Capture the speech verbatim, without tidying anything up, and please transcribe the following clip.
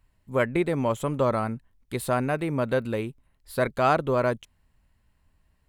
ਵਾਢੀ ਦੇ ਮੌਸਮ ਦੌਰਾਨ ਕਿਸਾਨਾਂ ਦੀ ਮਦਦ ਲਈ ਸਰਕਾਰ ਦੁਆਰਾ